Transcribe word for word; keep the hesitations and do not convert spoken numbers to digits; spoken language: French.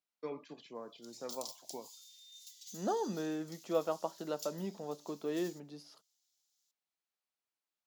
autour, tu vois, tu veux savoir tout quoi. Non, mais vu que tu vas faire partie de la famille, qu'on va se côtoyer, je me dis ce serait